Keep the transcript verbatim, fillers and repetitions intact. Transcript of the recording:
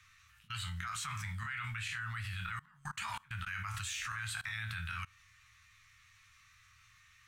Listen, got something great I'm going to be sharing with you today. We're talking today about the stress antidote.